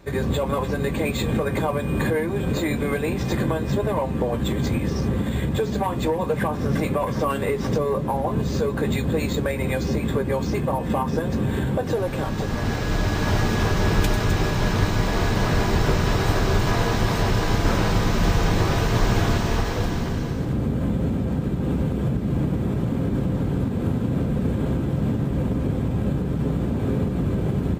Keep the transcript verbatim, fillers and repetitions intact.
Ladies and gentlemen, that was an indication for the cabin crew to be released to commence with their onboard duties. Just to remind you all that the fasten seatbelt sign is still on, so could you please remain in your seat with your seatbelt fastened until the captain...